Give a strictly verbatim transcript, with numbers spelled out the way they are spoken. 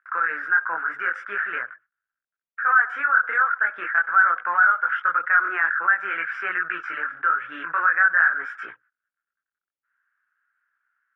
кое знакомы с детских лет. Хватило трех таких отворот-поворотов, чтобы ко мне охладели все любители вдовьей благодарности.